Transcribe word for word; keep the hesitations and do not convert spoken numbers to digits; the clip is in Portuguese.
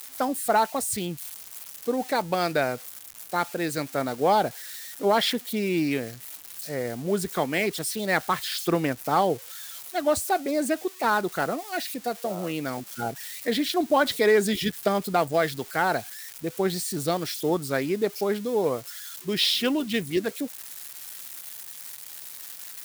tão fraco assim. Pro que a banda tá apresentando agora, eu acho que é, musicalmente, assim, né, a parte instrumental, o negócio tá bem executado, cara. Eu não acho que tá tão ruim, não, cara. E a gente não pode querer exigir tanto da voz do cara depois desses anos todos aí, depois do, do estilo de vida que o